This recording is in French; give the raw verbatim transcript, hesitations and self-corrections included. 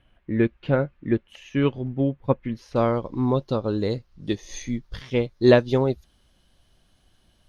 Le quand le turbopropulseur moteur-lait de fut prêt, l'avion effectua